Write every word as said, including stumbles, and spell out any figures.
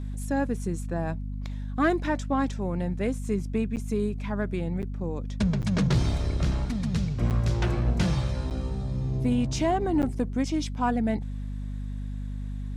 services there. I'm Pat Whitehorn and this is B B C Caribbean Report. The chairman of the British Parliament